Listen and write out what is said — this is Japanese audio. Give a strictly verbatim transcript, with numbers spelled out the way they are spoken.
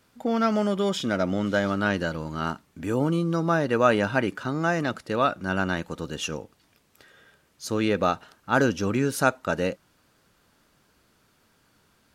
高な者同士なら問題はないだろうが、病人の前ではやはり考えなくてはならないことでしょう。そういえば、ある女流作家で、